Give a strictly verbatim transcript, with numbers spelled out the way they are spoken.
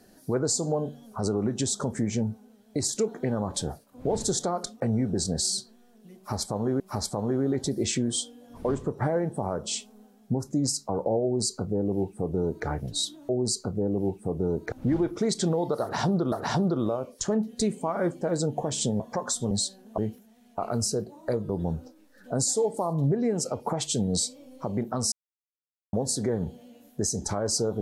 Whether someone has a religious confusion, is stuck in a matter, wants to start a new business, has family, has family-related issues, or is preparing for Hajj, Muftis are always available for the guidance. Always available for the guidance. You'll be pleased to know that Alhamdulillah, Alhamdulillah, twenty-five thousand questions approximately are answered every month. And so far, millions of questions have been answered. Once again, this entire service